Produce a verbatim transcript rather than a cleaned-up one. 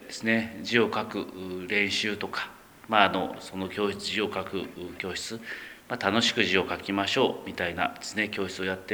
ですね、字を書く練習とか、まあ、あのその教室字を書く教室、まあ、楽しく字を書きましょうみたいなですね教室をやって